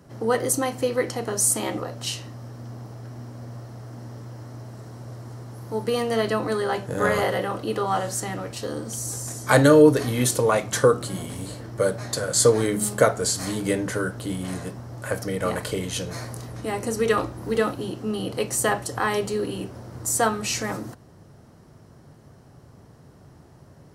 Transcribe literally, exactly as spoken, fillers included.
What is my favorite type of sandwich? Well, being that I don't really like yeah. bread, I don't eat a lot of sandwiches. I know that you used to like turkey, but uh, so we've got this vegan turkey that I've made on yeah. occasion. Yeah, because we don't we don't eat meat, except I do eat some shrimp.